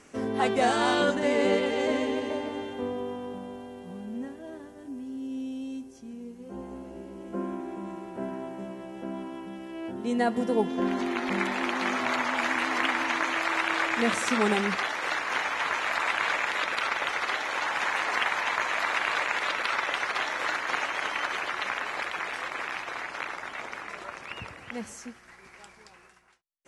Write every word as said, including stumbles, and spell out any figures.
Regarder en amitié. Lina Boudreau. Merci mon ami. Merci.